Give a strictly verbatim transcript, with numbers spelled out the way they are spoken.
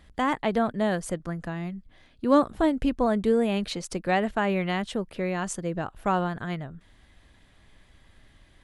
That I don't know, said Blenkiron. You won't find people unduly anxious to gratify your natural curiosity about Frau von Einem.